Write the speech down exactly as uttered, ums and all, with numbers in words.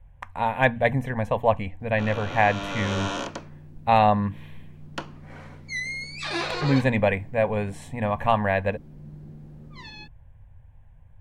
I, I consider myself lucky that I never had to um, lose anybody that was, you know, a comrade that